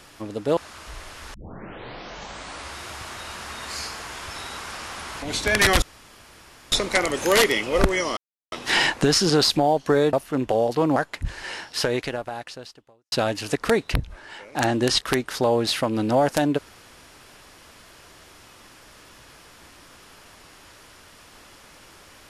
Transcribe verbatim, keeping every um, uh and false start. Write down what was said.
over the bill. We're standing on some kind of a grating. What are we on? This is a small bridge up in Baldwin Park, so you could have access to both sides of the creek. Okay. And this creek flows from the north end of